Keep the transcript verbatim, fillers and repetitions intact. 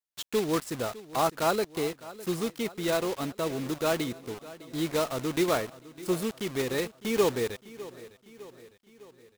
ಅಷ್ಟು ಓಡಿಸಿದ. ಆ ಕಾಲಕ್ಕೆ ಸುಜುಕಿ ಪಿಯಾರೋ ಅಂತ ಒಂದು ಗಾಡಿ ಇತ್ತು. ಈಗ ಅದು ಡಿವೈಡ್. ಸುಜುಕಿ ಬೇರೆ, ಹೀರೋ ಬೇರೆ.